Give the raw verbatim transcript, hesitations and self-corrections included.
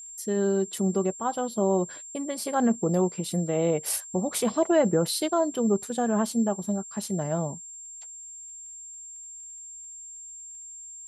넷플릭스 중독에 빠져서 힘든 시간을 보내고 계신데, 뭐 혹시 하루에 몇 시간 정도 투자를 하신다고 생각하시나요?